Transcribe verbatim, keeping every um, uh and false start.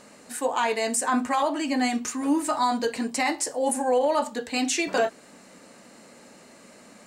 For items, I'm probably going to improve on the content overall of the pantry, but